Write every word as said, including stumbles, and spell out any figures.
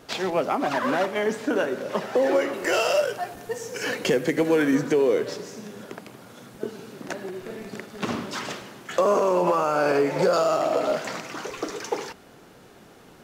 Sure was. I'm gonna have nightmares tonight, though. Oh my God. Can't pick up one of these doors. Oh my God.